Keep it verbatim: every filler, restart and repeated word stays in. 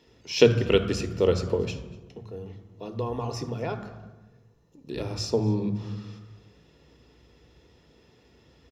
Všetky predpisy, ktoré si povieš. Okay. No a mal si majak? Ja som...